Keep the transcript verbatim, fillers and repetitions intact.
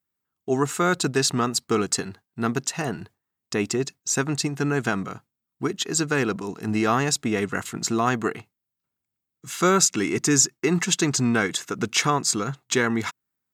or refer to this month's bulletin, number ten, dated seventeenth of November, which is available in the I S B A Reference Library. Firstly, it is interesting to note that the Chancellor, Jeremy